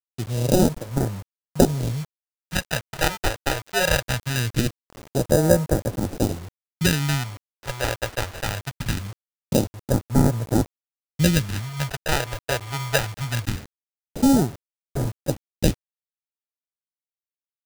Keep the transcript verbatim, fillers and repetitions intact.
อยู่ในร่างของมันดังนั้นถ้าตัดร่างกายการเชื่อราคาทะเลทิพย์จะได้เล่นการกระทำสูงอย่างหนึ่งทำลายประสาทตาที่ผิวออกจากบ้านนะครับและอย่างนั้นมันจะกลายมาเป็นวิญญาณที่ดีคู่